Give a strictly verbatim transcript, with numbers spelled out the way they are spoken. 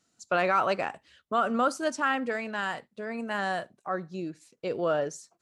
but I got like a, well, and most of the time during that, during that, our youth, it was